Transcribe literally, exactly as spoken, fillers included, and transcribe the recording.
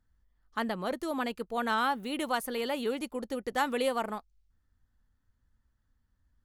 அந்த மருத்துவமனைக்கு போனா வீடு வாசலை எல்லாம் எழுதி குடுத்துவிட்டு தான் வெளிய வரணும்.